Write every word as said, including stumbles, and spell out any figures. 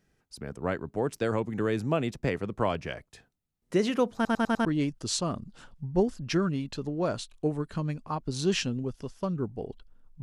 Samantha Wright reports they're hoping to raise money to pay for the project. Digital Planet Create the Sun. Both journey to the west, overcoming opposition with the Thunderbolt.